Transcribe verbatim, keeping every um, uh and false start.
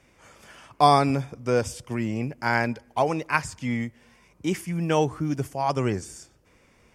on the screen, and I want to ask you if you know who the Father is.